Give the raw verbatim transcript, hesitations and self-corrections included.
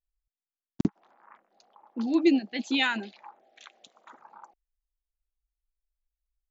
Губина Татьяна.